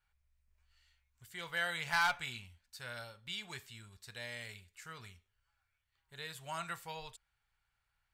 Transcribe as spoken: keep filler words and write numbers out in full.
We feel very happy to be with you today, truly. It is wonderful